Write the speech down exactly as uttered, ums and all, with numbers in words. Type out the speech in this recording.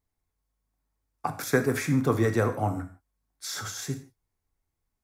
A především to věděl on. Co si